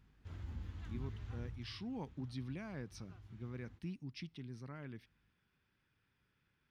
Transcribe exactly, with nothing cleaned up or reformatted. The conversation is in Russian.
И вот э, Ишуа удивляется, говоря, ты учитель Израилев.